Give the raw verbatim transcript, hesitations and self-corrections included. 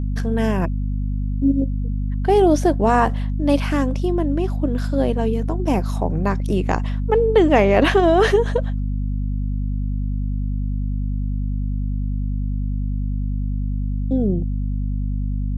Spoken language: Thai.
ข้างหน้าอืมก็เลยรู้สึกว่าในทางที่มันไม่คุ้นเคยเรายังต้องแบกของหนักอีกอะมันเหนื่อยอะเธอ อืม